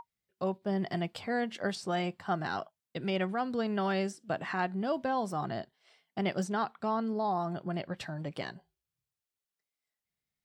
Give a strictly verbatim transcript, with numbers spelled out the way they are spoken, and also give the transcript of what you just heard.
open and a carriage or sleigh come out. It made a rumbling noise, but had no bells on it, and it was not gone long when it returned again.